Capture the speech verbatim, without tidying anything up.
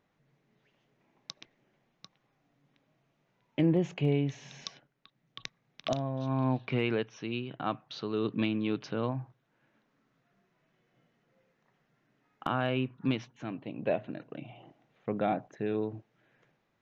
In this case, uh, okay, let's see, absolute main util. I missed something, definitely. Forgot to